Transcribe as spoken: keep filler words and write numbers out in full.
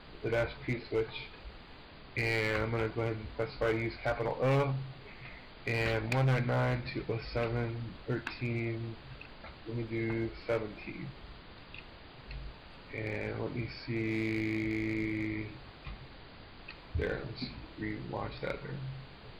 the dash P switch, and I'm going to go ahead and specify use capital O, and one ninety-nine dot two oh seven dot thirteen, let me do seventeen, and let me see, there, let's rewatch that there.